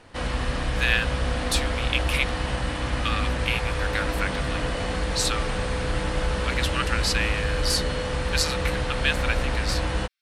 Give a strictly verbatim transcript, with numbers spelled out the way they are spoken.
than to be incapable of aiming their gun effectively. So, I guess what I'm trying to say is, this is a, a myth that I think is